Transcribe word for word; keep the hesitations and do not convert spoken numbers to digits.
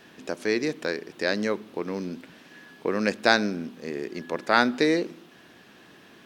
Esta feria, está este año con un, con un stand eh, importante,